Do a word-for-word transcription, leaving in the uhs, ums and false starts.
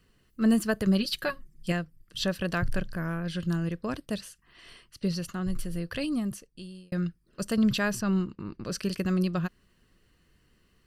Мене звати Марічка, я шеф-редакторка журналу Reporters, співзасновниця The Ukrainians. І останнім часом, оскільки на мені багато